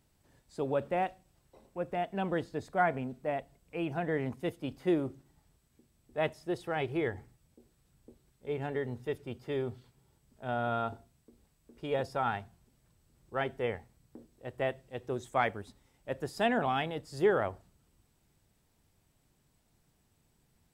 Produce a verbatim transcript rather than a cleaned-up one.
So what that, what that number is describing, that eight hundred fifty-two, that's this right here, eight hundred fifty-two uh, P S I, right there, at, that, at those fibers. At the center line, it's zero.